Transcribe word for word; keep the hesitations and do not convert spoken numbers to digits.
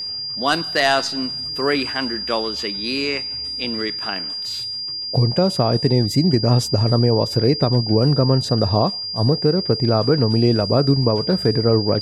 one thousand three hundred dollars a year in repayments. කොන්ටාස් ආයතනය විසින් දෙදහස් දහනවය වසරේ තම ගුවන් ගමන් සඳහා අමතර ප්‍රතිලාභ නොමිලේ ලබා දුන් බවට ෆෙඩරල්